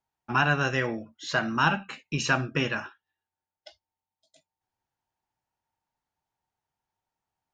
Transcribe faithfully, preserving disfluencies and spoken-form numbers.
Mare de Déu, Sant Marc i Sant Pere.